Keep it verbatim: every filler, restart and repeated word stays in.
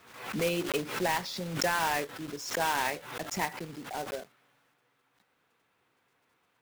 made a flashing dive through the sky, attacking the other.